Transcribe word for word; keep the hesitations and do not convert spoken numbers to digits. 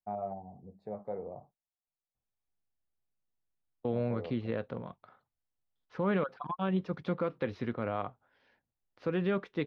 ああ、めっちゃわかるわ。高わ音が効いてるかるわかる。頭。そういうのがたまにちょくちょくあったりするから、それでよくて